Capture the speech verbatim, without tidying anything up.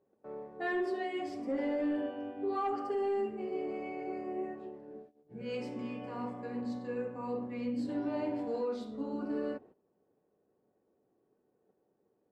En zweeg stil, wacht de Heer. Wees niet afgunstig, al prinsen wij voorspoedig.